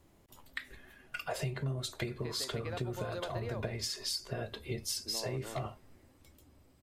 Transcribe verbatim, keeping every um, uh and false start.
I think most people still do that on the basis that it's safer.